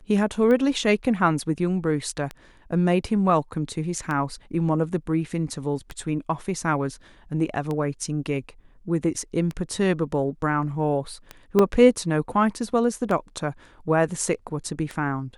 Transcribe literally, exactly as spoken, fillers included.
He had hurriedly shaken hands with young Brewster and made him welcome to his house in one of the brief intervals between office hours and the ever-waiting gig, with its imperturbable brown horse, who appeared to know quite as well as the doctor where the sick were to be found.